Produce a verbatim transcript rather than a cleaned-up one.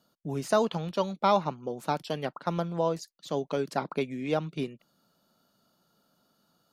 回收桶中包含無法進入 Common Voice 數據集嘅語音片